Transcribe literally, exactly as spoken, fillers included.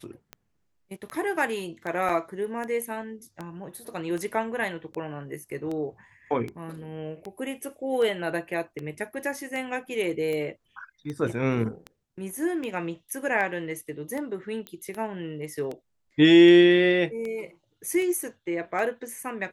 えっと、カルガリーから車でさんじ、あ、もうちょっとかな、よじかんぐらいのところなんですけど、はい。あの、国立公園なだけあって、めちゃくちゃ自然が綺麗で、えっそうですね。うん。と、湖がみっつぐらいあるんですけど、全部雰囲気違うんですよ。ええで、スイスってやっぱアルプス山脈